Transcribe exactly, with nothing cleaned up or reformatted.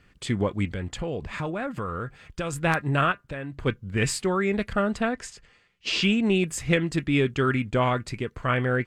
to what we'd been told. However, does that not then put this story into context? She needs him to be a dirty dog to get primary